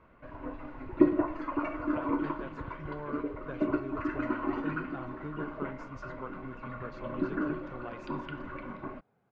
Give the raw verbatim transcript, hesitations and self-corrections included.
That's more, that's really what's going to happen. Um, Google, for instance, is working with Universal Music Group to license